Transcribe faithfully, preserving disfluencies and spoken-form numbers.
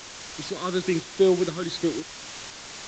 We saw others being filled with the Holy Spirit.